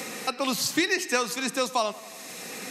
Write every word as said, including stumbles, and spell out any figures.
pelos filisteus, os filisteus falam: